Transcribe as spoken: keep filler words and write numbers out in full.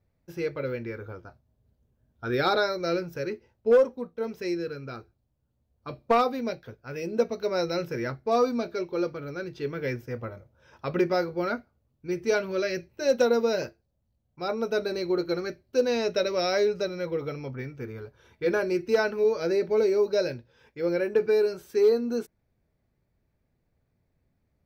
செய்யப்பட வேண்டியவர்கள் தான். அது யாராக இருந்தாலும் சரி, போர்க்குற்றம் செய்திருந்தால் அப்பாவி மக்கள், அது எந்த பக்கமாக இருந்தாலும் சரி, அப்பாவி மக்கள் கொல்லப்படுறதா நிச்சயமாக கைது செய்யப்படணும். அப்படி பார்க்க போனால் நித்யானுகூலம் எத்தனை தடவை மரண தண்டனை கொடுக்கணும், எத்தனை தடவை ஆயுள் தண்டனை கொடுக்கணும் அப்படின்னு தெரியல. ஏன்னா நித்யானுகு அதே போல யோகாலண்ட் இவங்க ரெண்டு பேரும் சேர்ந்து